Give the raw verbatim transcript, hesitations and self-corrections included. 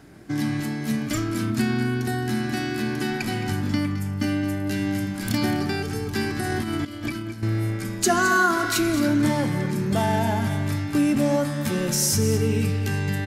Don't you remember we built this city?